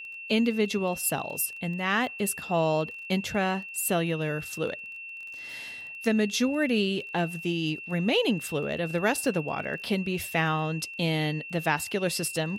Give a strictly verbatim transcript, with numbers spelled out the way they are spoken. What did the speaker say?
individual cells, and that is called intracellular fluid. The majority of the remaining fluid, of the rest of the water, can be found in the vascular system,